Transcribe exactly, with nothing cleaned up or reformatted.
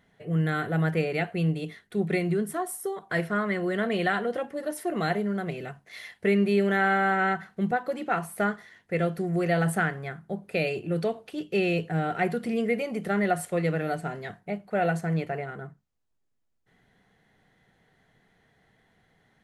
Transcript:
una- la materia, quindi tu prendi un sasso, hai fame, vuoi una mela, lo tra- puoi trasformare in una mela. Prendi una- un pacco di pasta, però tu vuoi la lasagna, ok, lo tocchi e eh, hai tutti gli ingredienti tranne la sfoglia per la lasagna. Ecco la lasagna italiana.